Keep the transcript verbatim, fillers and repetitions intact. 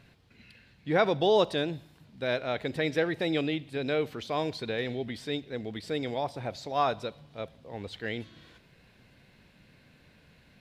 You have a bulletin that uh, contains everything you'll need to know for songs today, and we'll be sing- and we'll be singing. We'll also have slides up, up on the screen.